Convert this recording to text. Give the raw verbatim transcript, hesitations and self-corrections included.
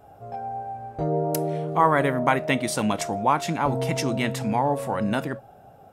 Alright everybody, thank you so much for watching. I will catch you again tomorrow for another